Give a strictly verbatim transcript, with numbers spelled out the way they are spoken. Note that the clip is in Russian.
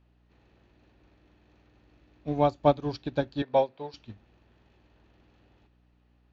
У вас подружки такие болтушки.